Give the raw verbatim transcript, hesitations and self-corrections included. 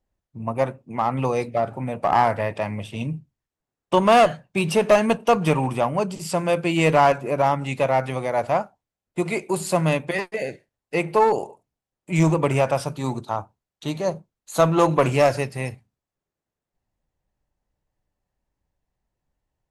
मगर मान लो एक बार को मेरे पास आ जाए टाइम मशीन, तो मैं पीछे टाइम में तब जरूर जाऊंगा जिस समय पे ये राज राम जी का राज्य वगैरह था। क्योंकि उस समय पे एक तो युग बढ़िया था, सतयुग था। ठीक है, सब लोग बढ़िया से थे।